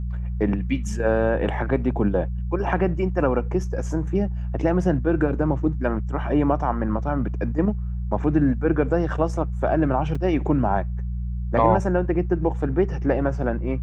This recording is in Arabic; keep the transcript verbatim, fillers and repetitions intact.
البيتزا، الحاجات دي كلها، كل الحاجات دي انت لو ركزت اساسا فيها هتلاقي مثلا البرجر ده المفروض لما تروح اي مطعم من المطاعم بتقدمه، المفروض البرجر ده يخلص لك في اقل من عشر دقايق يكون معاك. لكن اه. مثلا لو انت جيت تطبخ في البيت هتلاقي مثلا ايه،